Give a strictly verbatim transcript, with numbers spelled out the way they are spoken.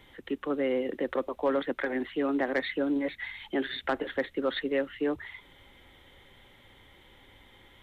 ese tipo de, de protocolos de prevención de agresiones en los espacios festivos y de ocio.